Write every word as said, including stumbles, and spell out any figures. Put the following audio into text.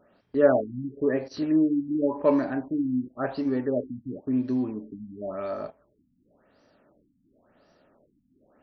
Yeah, you could actually you know, call my auntie, ask him whether I can help him do anything. Uh,